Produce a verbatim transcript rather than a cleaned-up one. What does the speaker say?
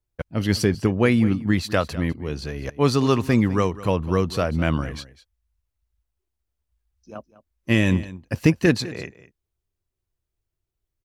I was going to say, the way you reached out to me was a was a little thing you wrote called Roadside Memories. Yep. And I think that's,